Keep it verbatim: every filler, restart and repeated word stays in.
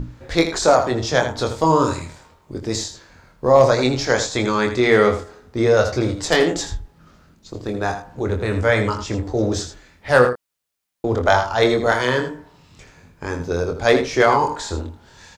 picks up in chapter five with this rather interesting idea of the earthly tent, something that would have been very much in Paul's heritage, about Abraham and the, the patriarchs, and